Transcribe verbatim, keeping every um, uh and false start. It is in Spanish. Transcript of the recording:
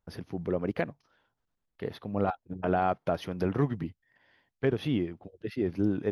es el fútbol americano, que es como la, la adaptación del rugby. Pero sí, como te decía, es el,